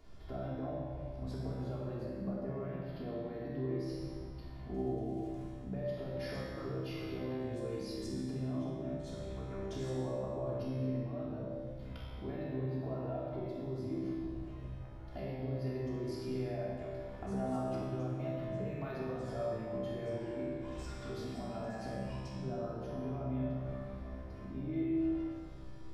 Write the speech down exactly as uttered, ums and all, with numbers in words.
Tá, então você pode usar, por exemplo, Battle Rank, que é o L dois, o Backtrack Shortcut, que é o L dois, esse triângulo, né, que é a cordinha que ele manda, o L dois quadrado, que é o explosivo, L dois L dois, que é a granada de congelamento, bem mais avançada aí quando tiver evoluído, se você encontrar essa granada de congelamento. E